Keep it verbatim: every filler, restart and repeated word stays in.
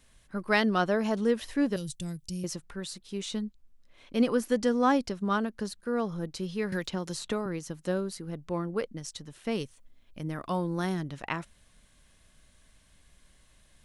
Her grandmother had lived through those dark days of persecution, and it was the delight of Monica's girlhood to hear her tell the stories of those who had borne witness to the faith in their own land of Africa.